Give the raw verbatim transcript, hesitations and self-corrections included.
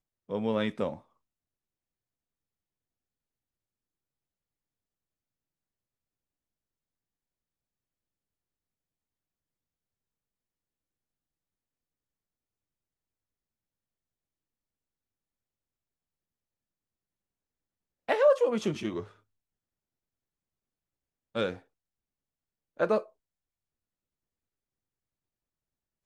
Vamos lá então. É relativamente antigo. É. É da.